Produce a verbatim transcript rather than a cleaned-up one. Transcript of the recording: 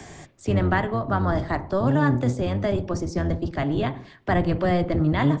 Sin embargo, vamos a dejar todos los antecedentes a disposición de Fiscalía para que pueda determinar las